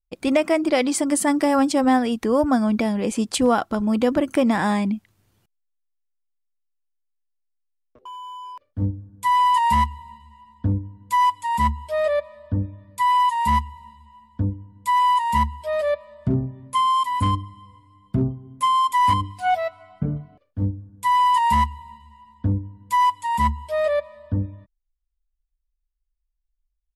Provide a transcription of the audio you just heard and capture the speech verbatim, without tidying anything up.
Tindakan tidak disangka-sangka haiwan comel itu mengundang reaksi cuak pemuda berkenaan.